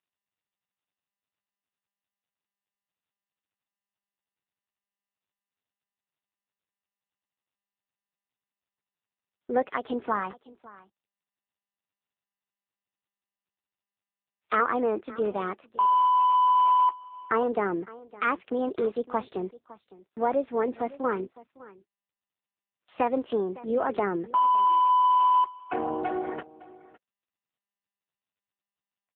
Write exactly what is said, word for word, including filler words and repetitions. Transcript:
Look, I can fly. I can fly. Ow, I meant to do that. I am dumb. Ask me an easy question. What is one plus one? Seventeen. You are dumb.